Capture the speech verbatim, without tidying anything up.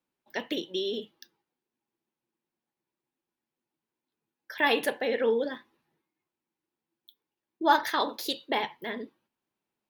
ปกติดีใครจะไปรู้ล่ะว่าเขาคิดแบบนั้น